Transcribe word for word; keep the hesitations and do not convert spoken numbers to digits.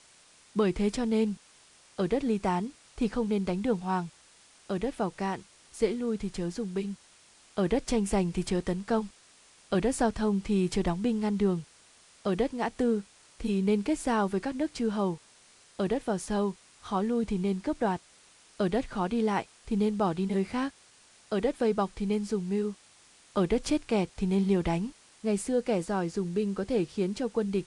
Bởi thế cho nên, ở đất ly tán thì không nên đánh đường hoàng, ở đất vào cạn, dễ lui thì chớ dùng binh, ở đất tranh giành thì chớ tấn công, ở đất giao thông thì chớ đóng binh ngăn đường, ở đất ngã tư thì nên kết giao với các nước chư hầu, ở đất vào sâu, khó lui thì nên cướp đoạt, ở đất khó đi lại thì nên bỏ đi nơi khác, ở đất vây bọc thì nên dùng mưu, ở đất chết kẹt thì nên liều đánh. Ngày xưa kẻ giỏi dùng binh có thể khiến cho quân địch